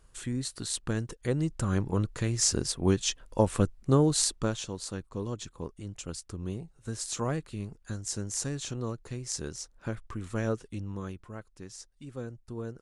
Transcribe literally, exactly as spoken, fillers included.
refused to spend any time on cases which offered no special psychological interest to me, the striking and sensational cases have prevailed in my practice even to an